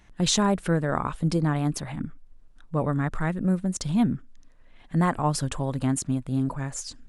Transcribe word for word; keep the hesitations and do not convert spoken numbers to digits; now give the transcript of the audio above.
I shied further off and did not answer him. What were my private movements to him? And that also told against me at the inquest.